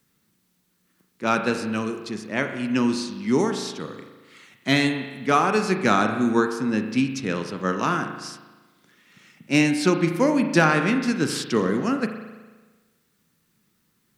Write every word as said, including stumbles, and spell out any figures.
God doesn't know just every, he knows your story. And God is a God who works in the details of our lives. And so before we dive into the story, one of the